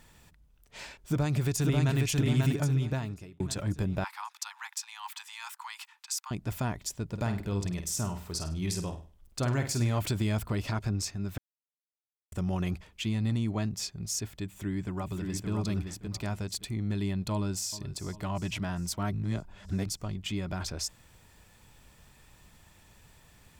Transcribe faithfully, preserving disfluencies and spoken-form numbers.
The Bank of Italy Bank managed of Italy to be the only bank able to open back up directly after the earthquake, despite the fact that the bank building itself was unusable. Directly after the earthquake happened, in the the morning, Giannini went and sifted through the rubble through of his building his and gathered two million dollars into a garbage man's wagon, and by Gia Battis.